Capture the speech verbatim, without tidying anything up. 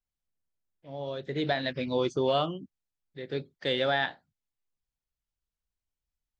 Ôi, thế thì bạn lại phải ngồi xuống để tôi kể cho bạn.